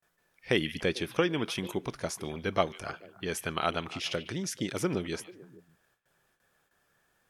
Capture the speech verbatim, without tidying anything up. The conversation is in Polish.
Hej, witajcie w kolejnym odcinku podcastu Debauta. Jestem Adam Kiszczak-Gliński, a ze mną jest...